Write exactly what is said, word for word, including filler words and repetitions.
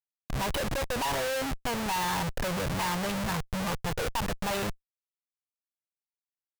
nói chuyện trước với bác ấy xem là thời điểm nào mình là phù hợp và sẽ làm được mây